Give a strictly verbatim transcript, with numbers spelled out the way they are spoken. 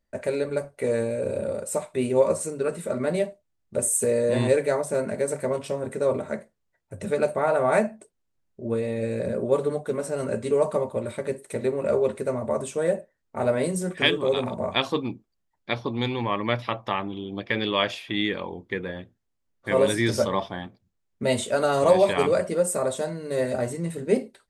اكلم لك آه، صاحبي هو اصلا دلوقتي في المانيا، بس آه، امم. هيرجع مثلا اجازه كمان شهر كده ولا حاجه. هتفق لك معاه على ميعاد، و- وبرضه ممكن مثلا اديله رقمك ولا حاجه، تتكلموا الاول كده مع بعض شويه على ما ينزل تنزلوا حلو. تقعدوا مع آ- بعض. اخد اخد منه معلومات حتى عن المكان اللي هو عايش فيه او كده يعني. هيبقى خلاص لذيذ اتفقنا. الصراحة يعني. ماشي، انا ماشي هروح يا عم. دلوقتي بس علشان آه، عايزيني في البيت،